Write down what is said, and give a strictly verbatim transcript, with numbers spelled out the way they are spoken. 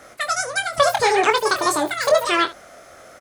Participating in overseas expeditions, signals power.